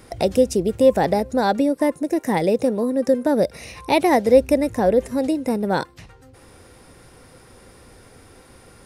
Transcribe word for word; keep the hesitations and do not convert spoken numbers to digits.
ඇගේ ජීවිතයේ වඩාත්ම අභියෝගාත්මක කාලයට මුහුණ දුන් බව ඇයට ආදරය කරන කවුරුත් හොඳින් දන්නවා.